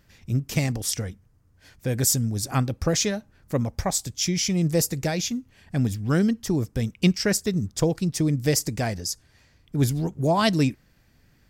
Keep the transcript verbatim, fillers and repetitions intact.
in Campbell Street. Ferguson was under pressure from a prostitution investigation and was rumoured to have been interested in talking to investigators. It was widely